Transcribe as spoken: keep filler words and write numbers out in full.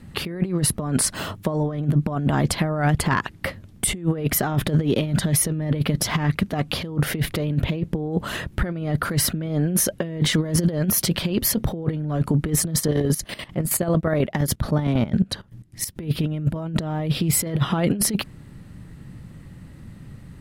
security response following the Bondi terror attack. Two weeks after the anti-Semitic attack that killed fifteen people, Premier Chris Minns urged residents to keep supporting local businesses and celebrate as planned. Speaking in Bondi, he said heightened security